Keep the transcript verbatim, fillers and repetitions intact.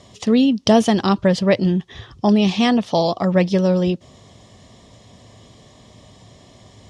three dozen operas written, only a handful are regularly